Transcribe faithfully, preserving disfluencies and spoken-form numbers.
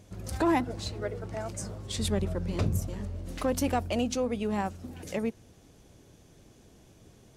Go ahead. Is she ready for pants? She's ready for pants, yeah. Go ahead, take off any jewelry you have. Every